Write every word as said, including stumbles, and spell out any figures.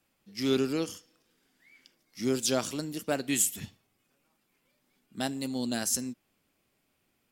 görürük, görcəxlin deyik, bəli düzdür. Mən nümunəsini